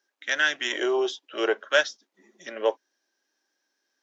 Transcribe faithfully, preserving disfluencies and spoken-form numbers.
Can I be used to request invocation?